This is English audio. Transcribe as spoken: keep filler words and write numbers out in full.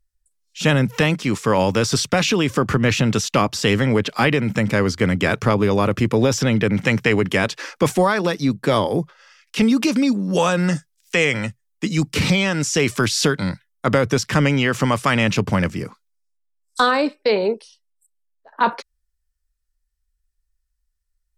Shannon, thank you for all this, especially for permission to stop saving, which I didn't think I was going to get. Probably a lot of people listening didn't think they would get. Before I let you go, can you give me one thing that you can say for certain about this coming year from a financial point of view? I think up